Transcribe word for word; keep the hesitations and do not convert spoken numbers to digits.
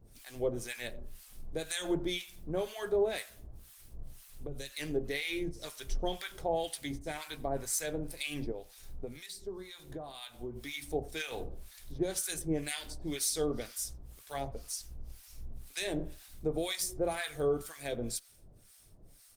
and what is in it, that there would be no more delay, but that in the days of the trumpet call to be sounded by the seventh angel, the mystery of God would be fulfilled, just as he announced to his servants, the prophets. Then the voice that I had heard from heaven